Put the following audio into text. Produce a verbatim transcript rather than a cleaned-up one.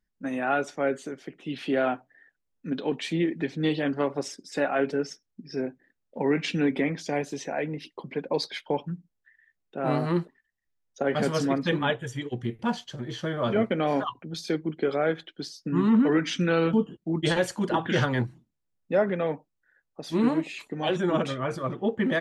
Naja, es war jetzt effektiv ja, mit O G definiere ich einfach was sehr Altes. Diese Original Gangster heißt es ja eigentlich komplett ausgesprochen. Da Mhm. sage ich Also halt zu was extrem manchen, Altes wie O P. Passt schon, ist schon in ja, Ordnung. genau, du bist ja gut gereift, du bist ein Mhm. Original, Gut, wie gut, heißt gut gut gesch abgehangen? Ja, genau. Hast du Mhm. wirklich Alles gemacht, in Ordnung, gut. alles in Ordnung. O P